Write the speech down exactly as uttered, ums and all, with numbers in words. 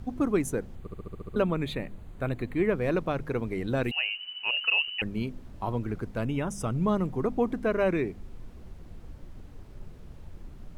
Supervisor நல்ல மனுஷன் தனக்கு கீழே வேலை பார்க்கிறவங்க எல்லாரையும் பண்ணி அவங்களுக்கு தனியா சன்மானம் கூட போட்டு தர்றாரு.